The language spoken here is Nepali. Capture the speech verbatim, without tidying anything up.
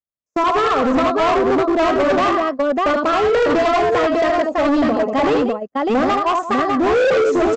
सभाहरुमा अरूको कुरा गर्दा गर्दा तपाईले व्यवसायिकताको सही भएकाले मलाई असाध्यै